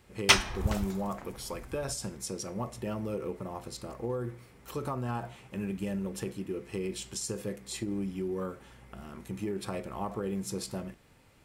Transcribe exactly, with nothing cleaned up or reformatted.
page. The one you want looks like this, and it says, I want to download open office dot org. Click on that, and it, again, it'll take you to a page specific to your um, computer type and operating system.